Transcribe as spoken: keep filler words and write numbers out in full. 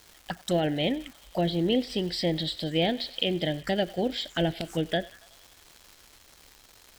Actualment, quasi mil cinc-cents estudiants entren cada curs a la facultat.